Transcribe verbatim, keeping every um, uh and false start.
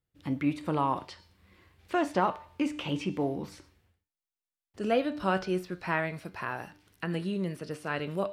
and beautiful art. First up is Katy Balls. The Labour Party is preparing for power, and the unions are deciding what